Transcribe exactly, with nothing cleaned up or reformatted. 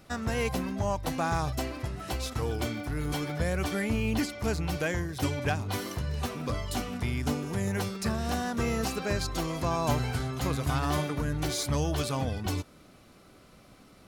They can walk about, strolling through the meadow green. It's pleasant, there's no doubt. But to me the winter time is the best of all, 'cause I found when the snow was on